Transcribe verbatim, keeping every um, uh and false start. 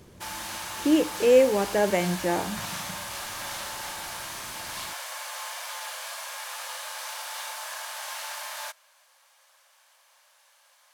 He a water venture.